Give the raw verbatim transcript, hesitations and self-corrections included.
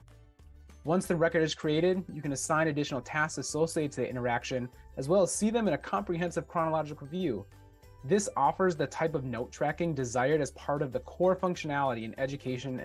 Once the record is created, you can assign additional tasks associated to the interaction, as well as see them in a comprehensive chronological view. This offers the type of note tracking desired as part of the core functionality in education